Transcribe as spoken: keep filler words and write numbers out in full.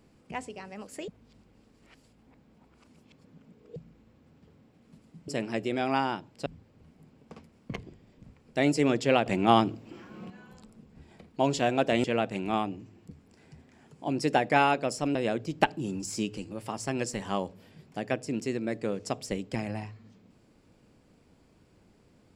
交時間俾牧師。情係點樣啦？弟兄姊妹，主內平安。網上嘅弟兄主內平安。我唔知大家個心裏有啲突然事情會發生嘅時候，大家知唔知道咩叫執死雞呢？